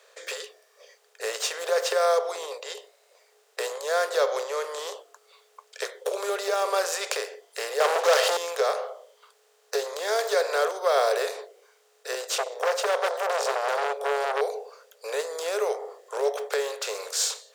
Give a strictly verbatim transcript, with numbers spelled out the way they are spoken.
ekibira kya Bwindi, ennyanja Bunyonyi, ekkumiro ly'amazike erya Mugahinga, ennyanja Nalubaale, ekiggwa ky'abajulizi Namugongo ne Nyero Rock Paintings.